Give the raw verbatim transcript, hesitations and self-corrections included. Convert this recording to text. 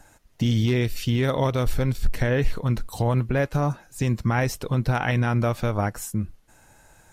Die je vier oder fünf Kelch- und Kronblätter sind meist untereinander verwachsen.